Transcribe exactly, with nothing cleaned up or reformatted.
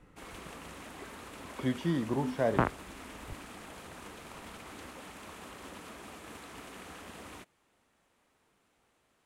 Включи игру Шарик.